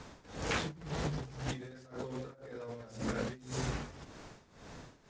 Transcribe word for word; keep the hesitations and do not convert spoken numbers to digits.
Y de esa contra queda una cicatriz.